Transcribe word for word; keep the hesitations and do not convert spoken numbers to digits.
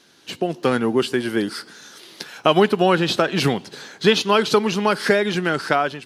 Espontâneo, eu gostei de ver isso. É muito bom a gente estar junto. Gente, nós estamos numa série de mensagens